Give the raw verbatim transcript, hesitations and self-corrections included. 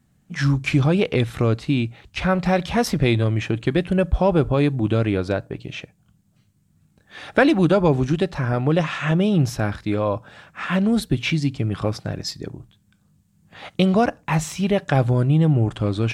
جوکی‌های افراطی کمتر کسی پیدا می‌شد که بتونه پا به پای بودا ریاضت بکشه. ولی بودا با وجود تحمل همه این سختی‌ها هنوز به چیزی که می‌خواست نرسیده بود. انگار اسیر قوانین مرتضی